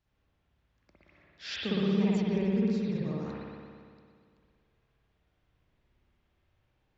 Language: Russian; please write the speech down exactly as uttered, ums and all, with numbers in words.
Чтобы я тебя не выкидывала.